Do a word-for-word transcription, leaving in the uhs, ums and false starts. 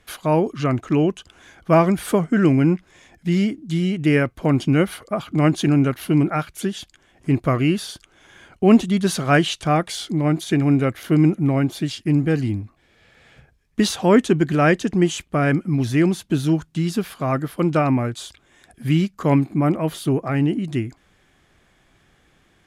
Frau Jeanne-Claude waren Verhüllungen wie die der Pont-Neuf neunzehnhundertfünfundachtzig in Paris und die des Reichstags neunzehnhundertfünfundneunzig in Berlin. Bis heute begleitet mich beim Museumsbesuch diese Frage von damals: Wie kommt man auf so eine Idee?